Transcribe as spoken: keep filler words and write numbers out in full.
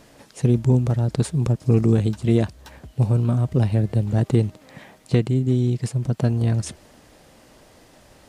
seribu empat ratus empat puluh dua Hijriah. Mohon maaf lahir dan batin. Jadi di kesempatan yang